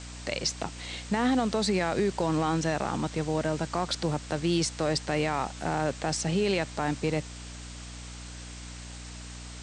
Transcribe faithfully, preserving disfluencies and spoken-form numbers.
tuotteista. Nämähän on tosiaan Y K:n lanseeraamat jo vuodelta kaksituhattaviisitoista ja ää, tässä hiljattain pidettiin